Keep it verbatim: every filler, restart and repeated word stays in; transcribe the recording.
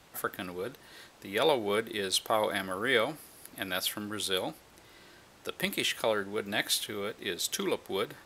African wood. The yellow wood is Pau Amarillo, and that's from Brazil. The pinkish colored wood next to it is tulip wood,